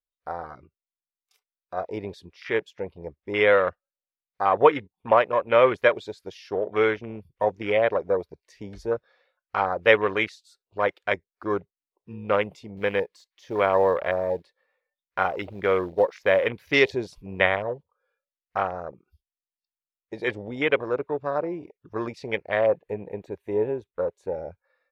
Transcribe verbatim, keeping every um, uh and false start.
um, uh, eating some chips, drinking a beer. Uh, what you might not know is that was just the short version of the ad, like that was the teaser. Uh, they released like a good ninety minute, two hour ad. Uh, you can go watch that in theaters now. Um, it's, it's weird, a political party releasing an ad in, into theaters, but uh,